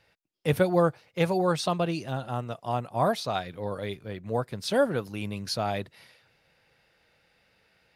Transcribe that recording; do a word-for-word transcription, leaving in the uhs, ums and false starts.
If it were if it were somebody on, on the on our side or a, a more conservative leaning side,